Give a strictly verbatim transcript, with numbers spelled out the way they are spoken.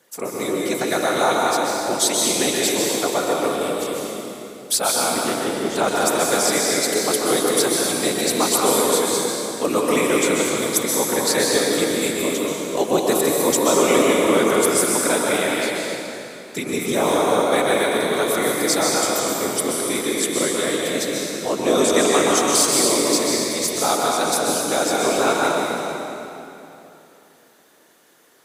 Φροντίδου και θα καταλάβεις πως οι γυναίκες φορούν τα παντελόνια. Ψάχναμε για κυκλουτάτες τραπεζίτες και μας προέκυψαν οι γυναίκες μαστόρισσες. Ολοκλήρωσε το φωνιστικό κρεξέτιο ο Κυρνίκος, ο γοητευτικός παρολίγου πρόεδρος της Δημοκρατίας. Την ίδια ώρα απέναντι από το γραφείο της Άννας Οφροδίου στο κτίριο της Πρωιναϊκής, ο νέος Γερμανός μουσείο της Ελληνικής Τράπεζας θα βγάζει ρολάδι.